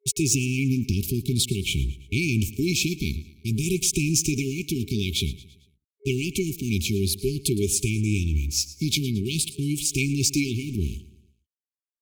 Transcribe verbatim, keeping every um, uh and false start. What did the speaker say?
design and thoughtful construction, and free shipping, and that extends to their outdoor collection. Their outdoor furniture is built to withstand the elements, featuring rust-proof stainless steel hardware.